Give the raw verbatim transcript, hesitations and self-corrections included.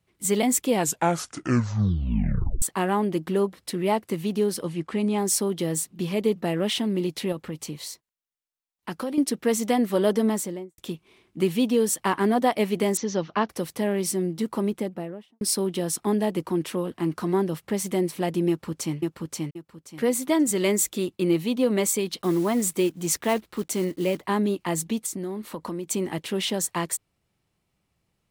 Zelensky has asked everyone around the globe to react to videos of Ukrainian soldiers beheaded by Russian military operatives. According to President Volodymyr Zelensky, the videos are another evidences of acts of terrorism due committed by Russian soldiers under the control and command of President Vladimir Putin. Putin. Putin. President Zelensky, in a video message on Wednesday, described Putin-led army as beasts known for committing atrocious acts